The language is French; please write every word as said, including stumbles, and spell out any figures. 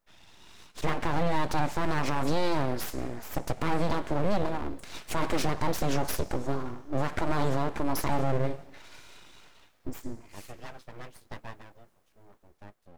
Je l'ai encore eu un téléphone en janvier, euh, c'était pas évident pour lui, mais il faudra que je l'appelle ces jours-ci pour voir, voir comment il va, comment ça a évolué. C'est bien parce que même si tu n'as pas gardé forcément en contact, euh,